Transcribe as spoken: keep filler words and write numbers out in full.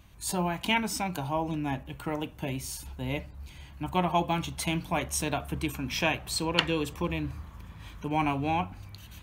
So I countersunk a hole in that acrylic piece there, and I've got a whole bunch of templates set up for different shapes. So what I do is put in the one I want,